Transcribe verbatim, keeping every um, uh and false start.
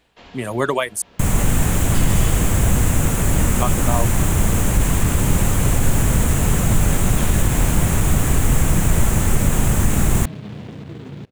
you know, where do I talk about